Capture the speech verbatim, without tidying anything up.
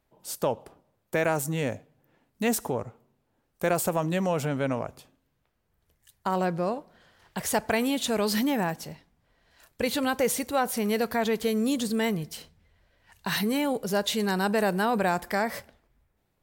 Stop. Teraz nie. Neskôr. Teraz sa vám nemôžem venovať. Alebo ak sa pre niečo rozhneváte, pričom na tej situácii nedokážete nič zmeniť a hnev začína naberať na obrátkach,